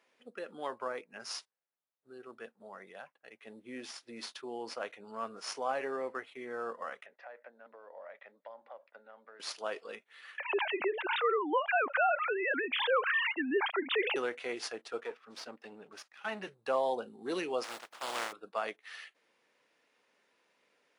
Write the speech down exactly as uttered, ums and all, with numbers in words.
A little bit more brightness, a little bit more yet. I can use these tools. I can run the slider over here, or I can type a number, or I can bump up the numbers slightly. In this particular case, I took it from something that was kind of dull and really wasn't the color of the bike